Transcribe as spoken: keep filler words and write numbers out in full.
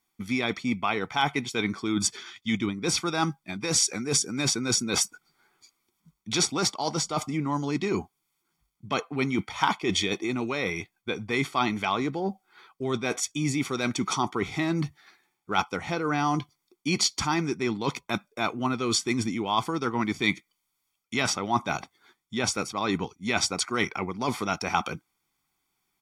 V I P buyer package that includes you doing this for them and this and this and this and this and this. Just list all the stuff that you normally do. But when you package it in a way that they find valuable or that's easy for them to comprehend, wrap their head around, each time that they look at, at one of those things that you offer, they're going to think, yes, I want that. Yes, that's valuable. Yes, that's great. I would love for that to happen.